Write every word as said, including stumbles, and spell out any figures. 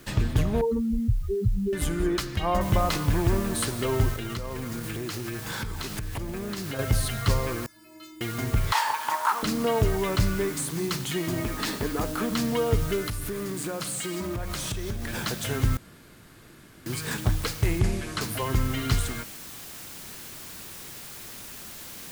You wanna meet the misery taught by the moon, so low and lonely, with the moon that's burning. I couldn't know what makes me dream, and I couldn't word the things I've seen, like a shake, a tremor, like the ache of unused.